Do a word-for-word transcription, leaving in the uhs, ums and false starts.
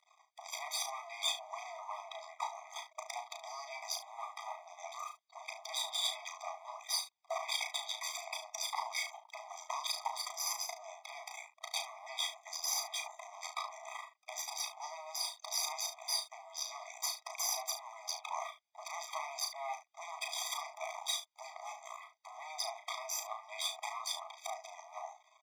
Advanced foundation waiting around every corner, but adaptability is more important than ever. We can do some change without noise. Our strategic thinking is crucial, and with obstacles consistently appearing, determination is essential in overcoming them. It's this willingness, decisiveness, and resilience that sets immigrants apart. With Pathfinder Spirit, we don't just fight battles, we win them. Marines are the Defense Foundation Council on Fighting Unknown.